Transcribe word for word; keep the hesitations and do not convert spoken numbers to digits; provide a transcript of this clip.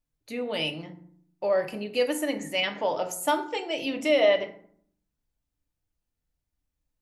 doing, or can you give us an example of something that you did